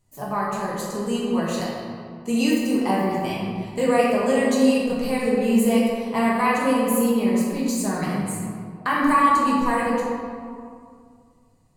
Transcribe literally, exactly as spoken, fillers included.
of our church to lead worship. The youth do everything. They write the liturgy, prepare the music, and our graduating seniors preach sermons. I'm proud to be part of a